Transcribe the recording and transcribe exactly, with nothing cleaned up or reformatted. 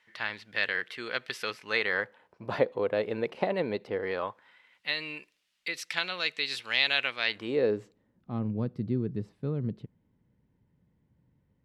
times better two episodes later by Oda in the canon material. And it's kind of like they just ran out of ideas on what to do with this filler material.